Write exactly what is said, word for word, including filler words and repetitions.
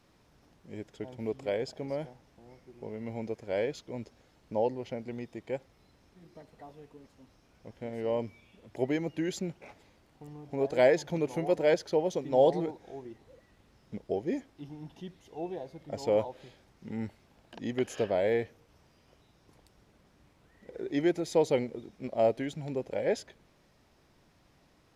Ich hätte gesagt hundertdreißig einmal, war immer hundertdreißig und Nadel wahrscheinlich mittig, gell? Beim Vergaser habe ich gar nichts dran. Okay, ja, probieren wir Düsen. hundertdreißig, hundertfünfunddreißig sowas und Nadel. Ein Ovi? Ich kipp's Ovi, also die also, Nadel auf. Mh, ich würde es dabei. Ich würde so sagen, Düsen hundertdreißig.